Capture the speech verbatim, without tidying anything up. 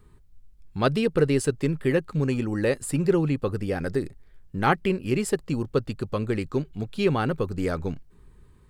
மத்தியப் பிரதேசத்தின் கிழக்கு முனையில் உள்ள சிங்க்ரௌலி பகுதியானது நாட்டின் எரிசக்தி உற்பத்திக்கு பங்களிக்கும் முக்கியமான பகுதியாகும்.